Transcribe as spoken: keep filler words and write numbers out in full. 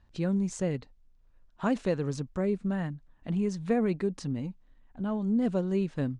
He only said, "Highfeather is a brave man, and he is very good to me, and I will never leave him."